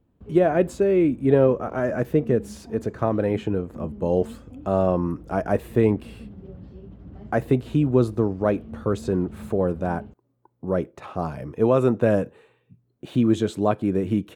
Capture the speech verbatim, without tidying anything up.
Yeah, I'd say, you know, I, I think it's it's a combination of, of both. Um, I, I think I think he was the right person for that right time. It wasn't that he was just lucky that he